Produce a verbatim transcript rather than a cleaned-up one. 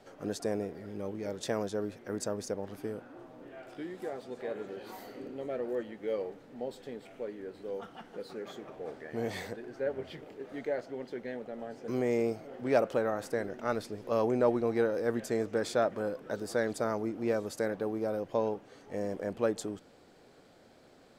understanding, you know, we got a challenge every every time we step on the field. Do you guys look at it as, no matter where you go, most teams play you as though that's their Super Bowl game? Man. Is that what you you guys go into a game with that mindset? I mean, we got to play to our standard, honestly. Uh, we know we're going to get every team's best shot, but at the same time, we, we have a standard that we got to uphold and, and play to.